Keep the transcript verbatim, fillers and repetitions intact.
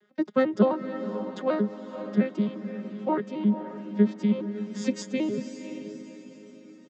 twelve, twelve, thirteen, fourteen, fifteen, sixteen.